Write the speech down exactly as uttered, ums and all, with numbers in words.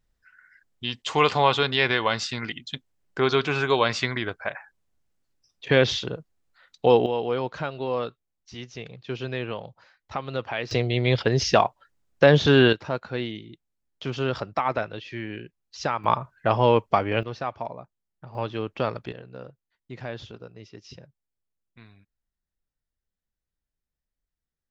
你除了同花顺，你也得玩心理，就德州就是个玩心理的牌。确实，我我我有看过集锦，就是那种他们的牌型明明很小，但是他可以就是很大胆的去下马，然后把别人都吓跑了，然后就赚了别人的一开始的那些钱。嗯，